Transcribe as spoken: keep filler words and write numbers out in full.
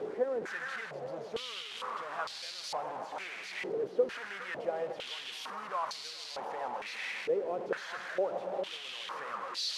Parents and kids deserve to have better funded schools. The social media giants are going to feed off Illinois families. They ought to support Illinois families.